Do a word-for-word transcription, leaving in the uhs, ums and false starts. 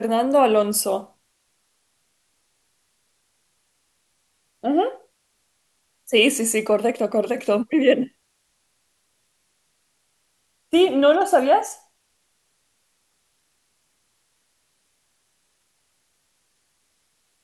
Fernando Alonso. Ujú. Sí, sí, sí, correcto, correcto. Muy bien. Sí, ¿no lo sabías?